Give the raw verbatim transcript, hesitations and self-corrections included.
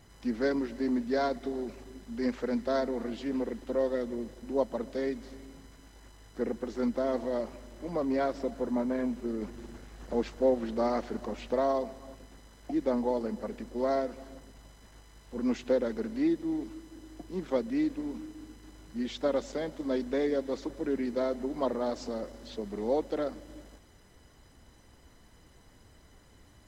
Tivemos de imediato de enfrentar o regime retrógrado do apartheid, que representava uma ameaça permanente aos povos da África Austral e da Angola em particular, por nos ter agredido, invadido e estar assente na ideia da superioridade de uma raça sobre outra.